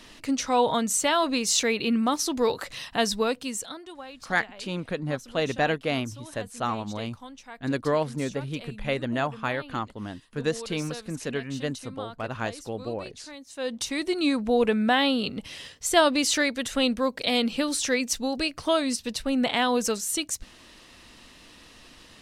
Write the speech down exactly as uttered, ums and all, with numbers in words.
Control on Sowerby Street in Muswellbrook as work is underway today. Crack team couldn't have played a better game, he said solemnly, and the girls knew that he could pay them no higher compliment, for this team was considered invincible by the high school boys. Transferred to the new water main. Sowerby Street between Brook and Hill Streets will be closed between the hours of six